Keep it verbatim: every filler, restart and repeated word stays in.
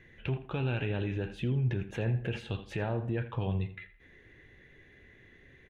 Tucca la realisaziun dil center social diaconic.